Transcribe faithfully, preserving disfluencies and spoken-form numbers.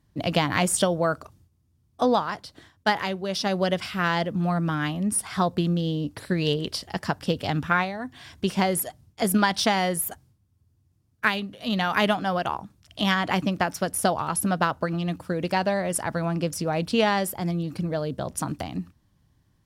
Again, I still work a lot, but I wish I would have had more minds helping me create a cupcake empire, because as much as I, you know, I don't know it all. And I think that's what's so awesome about bringing a crew together is everyone gives you ideas and then you can really build something.